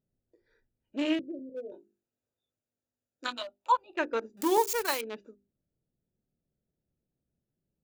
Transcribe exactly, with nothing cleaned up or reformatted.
ええ、でも、なんか、とにかく、同世代の人